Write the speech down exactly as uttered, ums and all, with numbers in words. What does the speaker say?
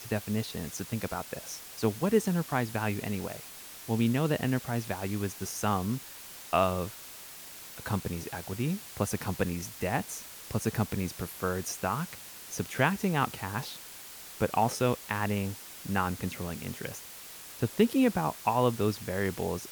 to definitions to think about this. So what is enterprise value anyway? Well, we know that enterprise value is the sum of a company's equity plus a company's debt plus a company's preferred stock, subtracting out cash, but also adding non-controlling interest. So thinking about all of those variables